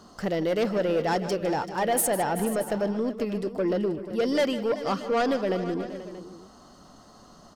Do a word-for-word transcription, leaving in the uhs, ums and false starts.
ಖರ ನೆರೆಹೊರೆ ರಾಜ್ಯಗಳ ಅರಸರ ಅಭಿಮತವನ್ನೂ ತಿಳಿದುಕೊಳ್ಳಲು ಎಲ್ಲರಿಗೂ ಆಹ್ವಾನಗಳನ್ನು